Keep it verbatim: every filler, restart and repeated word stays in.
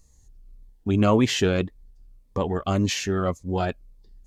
We know we should, but we're unsure of what